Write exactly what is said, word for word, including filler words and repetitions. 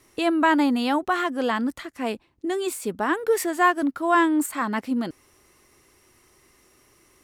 M बानायनायाव बाहागो लानो थाखाय नों इसेबां गोसो जागोनखौ आं सानाखैमोन!